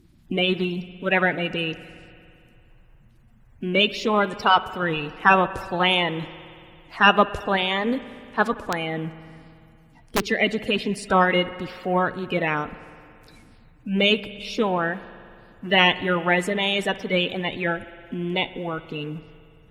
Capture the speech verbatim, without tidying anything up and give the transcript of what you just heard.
Navy, whatever it may be. Make sure the top three have a plan. Have a plan. Have a plan. Get your education started before you get out. Make sure that your resume is up to date and that you're networking.